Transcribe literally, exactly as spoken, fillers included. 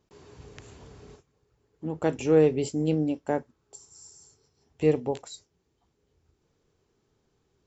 ну ка джой объясни мне как sberbox